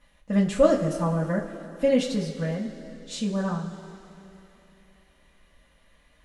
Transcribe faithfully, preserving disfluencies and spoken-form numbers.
The ventriloquist, however, finished his grin. She went on.